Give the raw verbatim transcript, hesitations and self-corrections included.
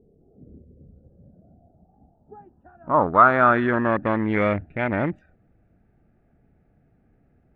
Oh, why are you not on your cannons?